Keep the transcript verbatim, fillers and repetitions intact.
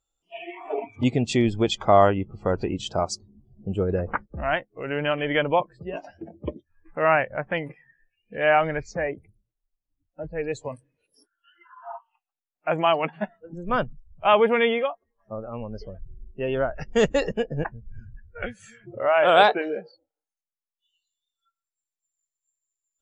You can choose which car you prefer to each task. Enjoy your day. Alright, well, do we not need to go in the box? Yeah. Alright, I think, yeah, I'm going to take, I'll take this one. That's my one. This is mine. Oh, which one have you got? Oh, I'm on this one. Yeah, you're right. Alright, All right. Let's do this.